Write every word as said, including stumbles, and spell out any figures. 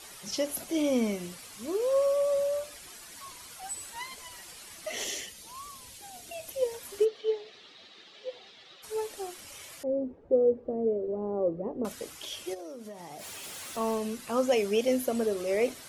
Justin. Woo. I'm so excited. Wow, Rap Master killed that. Um, I was like reading some of the lyrics